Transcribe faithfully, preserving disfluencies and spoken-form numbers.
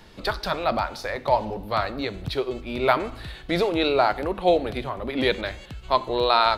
chắc chắn là bạn sẽ còn một vài điểm chưa ưng ý lắm. Ví dụ như là cái nút home này thi thoảng nó bị liệt này, hoặc là